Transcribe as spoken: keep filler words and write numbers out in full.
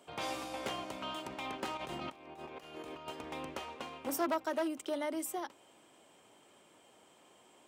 Musobaqada yutganlar esa